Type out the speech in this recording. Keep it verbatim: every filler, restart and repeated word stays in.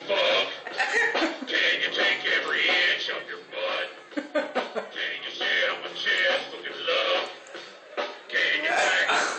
Can you take every inch of your butt? Can you sit on my chest looking love? Can you back